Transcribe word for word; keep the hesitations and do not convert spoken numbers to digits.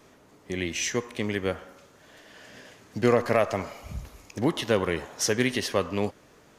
или еще каким-либо бюрократам. Будьте добры, соберитесь в одну.